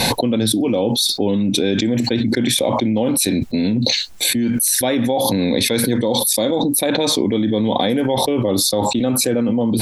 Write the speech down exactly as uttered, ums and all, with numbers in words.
aufgrund eines Urlaubs und äh, dementsprechend könnte ich so ab dem neunzehnten für zwei Wochen, ich weiß nicht, ob du auch zwei Wochen Zeit hast oder lieber nur eine Woche, weil es auch finanziell dann immer ein bisschen